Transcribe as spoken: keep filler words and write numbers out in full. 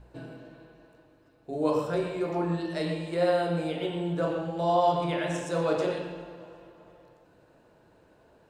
هو خير الأيام عند الله عز وجل،